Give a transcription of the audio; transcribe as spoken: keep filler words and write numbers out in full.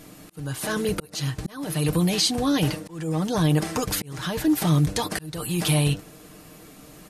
From a family butcher, now available nationwide. Order online at brookfield dash farm dot co dot uk.